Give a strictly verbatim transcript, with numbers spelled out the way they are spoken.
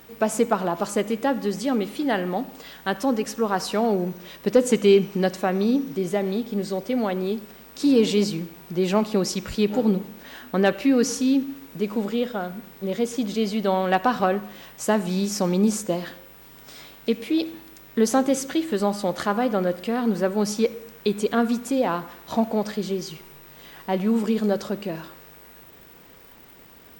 passer par là, par cette étape de se dire, mais finalement, un temps d'exploration où peut-être c'était notre famille, des amis qui nous ont témoigné qui est Jésus, des gens qui ont aussi prié pour nous. On a pu aussi découvrir les récits de Jésus dans la parole, sa vie, son ministère. Et puis, le Saint-Esprit faisant son travail dans notre cœur, nous avons aussi été invités à rencontrer Jésus, à lui ouvrir notre cœur.